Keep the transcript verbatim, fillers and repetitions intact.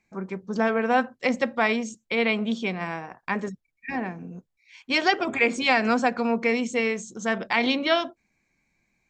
porque pues la verdad, este país era indígena antes de que llegaran, ¿no? Y es la hipocresía, ¿no? O sea, como que dices, o sea, al indio